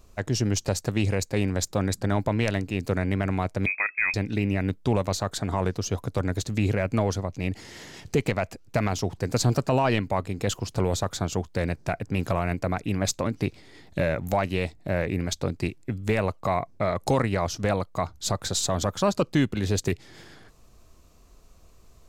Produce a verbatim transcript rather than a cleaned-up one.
Tämä kysymys tästä vihreistä investoinnista, ne onpa mielenkiintoinen nimenomaan, että sen linjan nyt tuleva Saksan hallitus, johon todennäköisesti vihreät nousevat, niin tekevät tämän suhteen. Tässä on tätä laajempaakin keskustelua Saksan suhteen, että, että minkälainen tämä investointivaje, investointivelka, korjausvelka Saksassa on. Saksalaiset on tyypillisesti